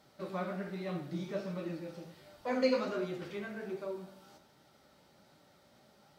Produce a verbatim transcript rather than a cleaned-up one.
तो five hundred के लिए हम डी का सिंबल यूज करते हैं, पर डे का मतलब ये फिफ्टीन हंड्रेड लिखा हुआ